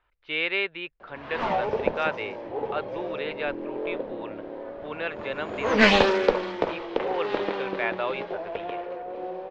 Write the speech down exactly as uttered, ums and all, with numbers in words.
चेह्रे दी खंडत तंत्रिका दे अधूरे जां त्रुटिपूर्ण पुनर्जनम दी इक होर मुश्कल पैदा होई सकदी ऐ।